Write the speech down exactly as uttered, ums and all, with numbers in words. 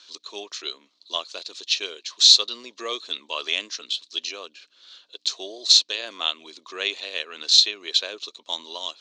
The courtroom, like that of a church, was suddenly broken by the entrance of the judge, a tall, spare man with grey hair and a serious outlook upon life.